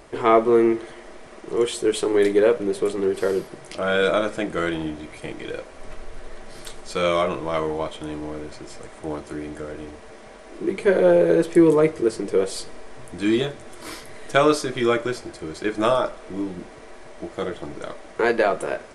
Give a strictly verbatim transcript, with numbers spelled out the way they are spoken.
hobbling. I wish there was some way to get up and this wasn't retarded. I, I think Guardian you, you can't get up. So I don't know why we're watching anymore of this. It's like four and three in Guardian. Because people like to listen to us. Do you? Tell us if you like listening to us. If not, we'll, we'll cut our tongues out. I doubt that.